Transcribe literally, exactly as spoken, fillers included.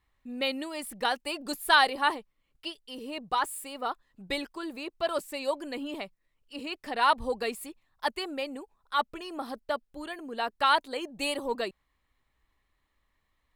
ਮੈਨੂੰ ਇਸ ਗੱਲ 'ਤੇ ਗੁੱਸਾ ਆ ਰਿਹਾ ਹੈ ਕੀ ਇਹ ਬੱਸ ਸੇਵਾ ਬਿਲਕੁਲ ਵੀ ਭਰੋਸੇਯੋਗ ਨਹੀਂ ਹੈ। ਇਹ ਖ਼ਰਾਬ ਹੋ ਗਈ ਸੀ ਅਤੇ ਮੈਨੂੰ ਆਪਣੀ ਮਹੱਤਵਪੂਰਣ ਮੁਲਾਕਾਤ ਲਈ ਦੇਰ ਹੋ ਗਈ!